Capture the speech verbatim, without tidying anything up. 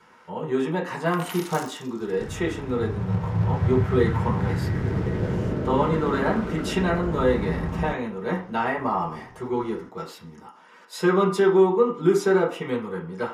어, 요즘에 가장 힙한 친구들의 최신 노래 듣는 코너, 요플레이 코너가 있습니다. 더니 노래한 빛이 나는 너에게, 태양의 노래 나의 마음에 두 곡 이어 듣고 왔습니다. 세 번째 곡은 르세라핌의 노래입니다.